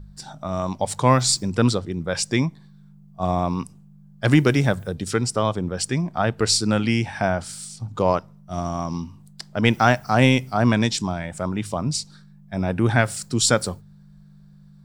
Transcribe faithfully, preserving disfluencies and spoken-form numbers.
Um, of course, in terms of investing, um, everybody have a different style of investing. I personally have got, um, I mean, I, I, I manage my family funds, and I do have two sets of